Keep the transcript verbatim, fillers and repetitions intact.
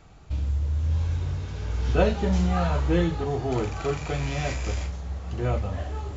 Дайте мне Адель другой, только не этот рядом.